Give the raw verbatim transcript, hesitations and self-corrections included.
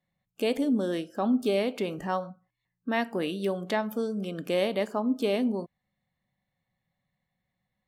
Kế thứ mười, khống chế truyền thông. Ma quỷ dùng trăm phương nghìn kế để khống chế nguồn